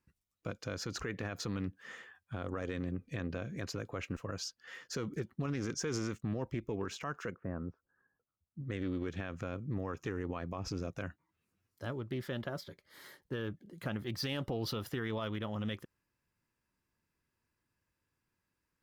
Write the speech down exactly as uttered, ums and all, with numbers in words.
But uh, so it's great to have someone uh, write in and, and uh, answer that question for us. So it, one of the things it says is if more people were Star Trek fans, maybe we would have uh, more Theory Y bosses out there. That would be fantastic. The, the kind of examples of Theory Y we don't want to make